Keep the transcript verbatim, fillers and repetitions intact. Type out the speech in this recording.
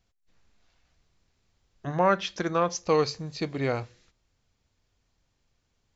матч тринадцатого сентября